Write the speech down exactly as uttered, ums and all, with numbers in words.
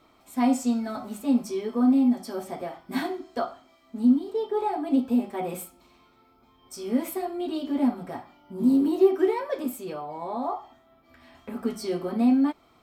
最新のにせんじゅうごねんの調査ではなんとにミリグラムに低下です。じゅうさんミリグラムがにミリグラムですよ。ろくじゅうごねんまえ